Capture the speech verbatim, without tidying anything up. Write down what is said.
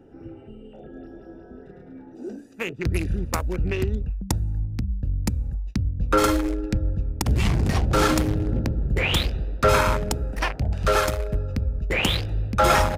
Think you can keep up with me?